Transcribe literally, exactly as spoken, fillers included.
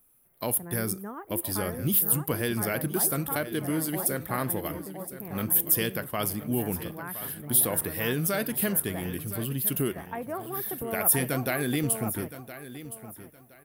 auf, der, auf dieser nicht-Superhelden-Seite bist, dann treibt der Bösewicht seinen Plan voran. Und dann zählt er quasi die Uhr runter. Bist du auf der hellen Seite, kämpft er gegen dich und versucht dich zu töten. Da zählt dann deine Lebenspunkte.